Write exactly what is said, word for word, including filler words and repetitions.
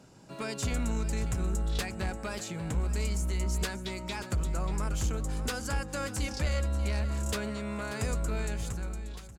Почему ты тут? Тогда почему ты здесь? Навигатор дал маршрут, но зато теперь я понимаю кое-что.